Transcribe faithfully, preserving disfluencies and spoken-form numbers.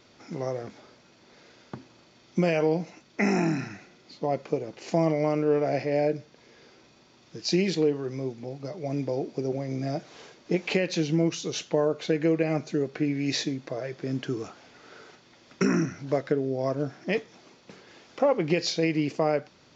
a lot of metal. So I put a funnel under it I had. It's easily removable. Got one bolt with a wing nut. It catches most of the sparks. They go down through a P V C pipe into a bucket of water. It probably gets eighty-five